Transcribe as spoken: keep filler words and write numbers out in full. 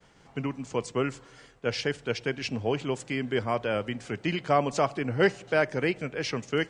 Minuten vor zwölf der Chef der städtischen Heuchelhoff GmbH, der Winfried Dill, kam und sagte, in Höchberg regnet es schon fürchterlich.